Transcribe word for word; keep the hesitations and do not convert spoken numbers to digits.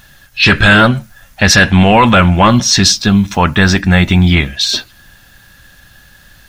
Japan has had more than one system for designating years.